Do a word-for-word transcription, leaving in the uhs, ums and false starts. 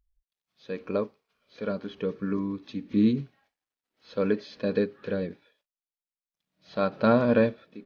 Cyclops seratus dua puluh gigabyte Solid State Drive, SATA R F